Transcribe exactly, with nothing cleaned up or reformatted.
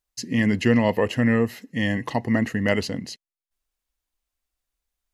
in the Journal of Alternative and Complementary Medicines.